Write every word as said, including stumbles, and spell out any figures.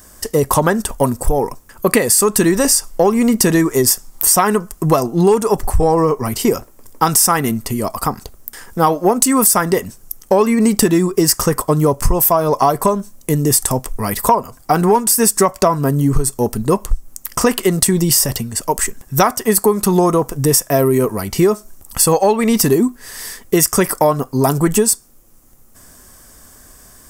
a comment on Quora. Okay, so to do this, all you need to do is sign up, well, load up Quora right here and sign in to your account. Now, once you have signed in, all you need to do is click on your profile icon in this top right corner. And once this drop-down menu has opened up, click into the settings option. That is going to load up this area right here. So all we need to do is click on languages.